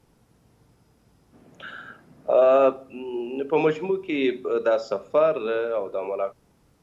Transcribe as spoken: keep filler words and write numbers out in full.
په مجموع کې دا سفر او دا ملاقات